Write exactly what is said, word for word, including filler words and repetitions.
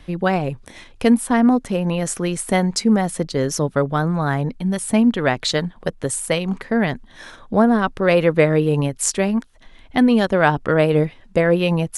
way can simultaneously send two messages over one line in the same direction with the same current, one operator varying its strength and the other operator varying its